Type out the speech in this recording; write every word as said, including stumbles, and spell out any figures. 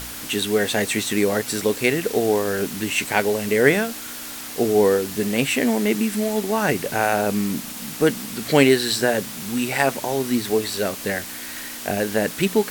which is where Side Street Studio Arts is located, or the Chicagoland area, or the nation, or maybe even worldwide. Um, but the point is, is that we have all of these voices out there uh, that people